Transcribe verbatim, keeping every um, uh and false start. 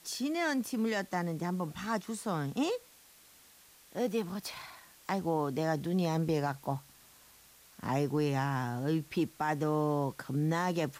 지네언티 물렸다는데 한번 봐주소. 응? 어디 보자. 아이고 내가 눈이 안 배갖고. 아이고야 얼핏 봐도 겁나게